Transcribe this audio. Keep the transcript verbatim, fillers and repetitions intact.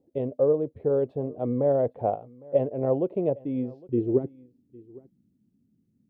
in early Puritan America, and, and are looking at these these records